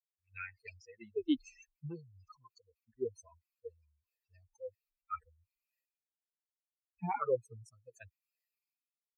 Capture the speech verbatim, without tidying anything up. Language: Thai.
ได้อย่างเสรีโดยที่ไม่มีข้อกำหนดเรื่องของเวลาแล้วก็อารมณ์ถ้าอารมณ์คนฟังด้วยกัน